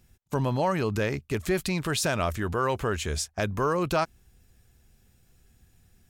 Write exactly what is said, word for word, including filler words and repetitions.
For Memorial Day, get fifteen percent off your Burrow purchase at burrow dot com.